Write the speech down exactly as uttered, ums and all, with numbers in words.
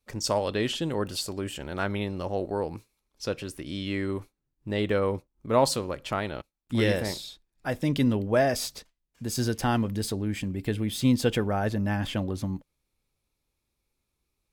consolidation or dissolution, and I mean the whole world, such as the E U, NATO, but also like China. What yes. do you think? I think in the West, this is a time of dissolution because we've seen such a rise in nationalism